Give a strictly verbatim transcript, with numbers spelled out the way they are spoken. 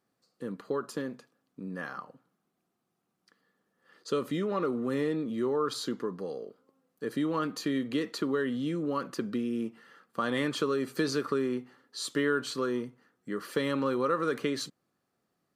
important now. So if you want to win your Super Bowl, if you want to get to where you want to be financially, physically, spiritually, your family, whatever the case,